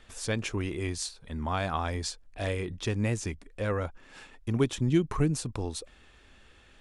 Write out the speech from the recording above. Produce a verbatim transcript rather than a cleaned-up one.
century is, in my eyes, a genetic era in which new principles